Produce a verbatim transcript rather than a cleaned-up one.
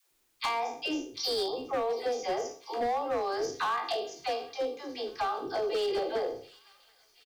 As the scheme progresses, more roles are expected to become available.